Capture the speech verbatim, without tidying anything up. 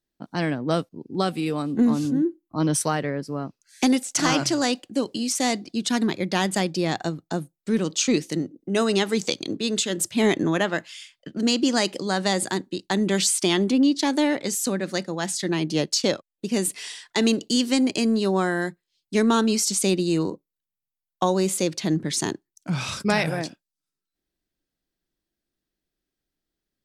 I don't know, love love you on mm-hmm. on on a slider as well. And it's tied uh, to like the you said you're talking about your dad's idea of of brutal truth and knowing everything and being transparent and whatever. Maybe like love as un- understanding each other is sort of like a Western idea too. Because I mean, even in your your mom used to say to you, always save ten percent. Oh, right, right.